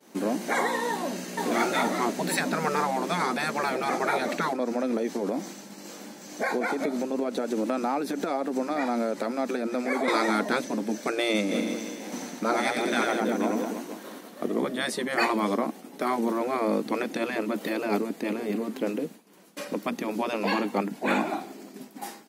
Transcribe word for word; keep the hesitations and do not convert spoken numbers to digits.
புதுசு எத்தனை மணி நேரம் ஓடுதோ அதே போல் இன்னொரு மடங்கு எக்ஸ்ட்ரா இன்னொரு மடங்கு லைஃப் ஓடும். ஒரு சீட்டுக்கு முந்நூறுரூவா சார்ஜ் பண்ணுறோம். நாலு செட்டு ஆர்டர் பண்ணால் நாங்கள் தமிழ்நாட்டில் எந்த மூலிக்கும் நாங்கள் டிரான்ஸ்போர்ட் புக் பண்ணி நாங்கள் ஏற்றுக்கிறோம். அது போக ஜேசிபி வேலை பார்க்குறோம். தேவைப்படுறவங்க தொண்ணூற்றேழு எண்பத்தேழு அறுபத்தேழு இருபத்தி ரெண்டு முப்பத்தி ஒம்பது நம்பருக்கு கான்டாக்ட் பண்ணுவோம்.